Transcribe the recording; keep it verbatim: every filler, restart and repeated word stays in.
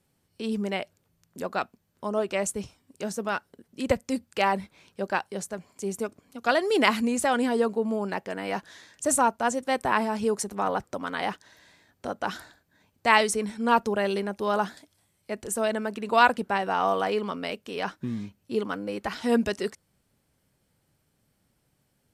ihminen, joka on oikeasti, josta mä itse tykkään, joka, josta, siis, joka olen minä, niin se on ihan jonkun muun näköinen. Ja se saattaa sitten vetää ihan hiukset vallattomana ja tota, täysin naturellina tuolla. Että se on enemmänkin niin kuin arkipäivää olla ilman meikkiä ja mm. ilman niitä hömpötyksiä.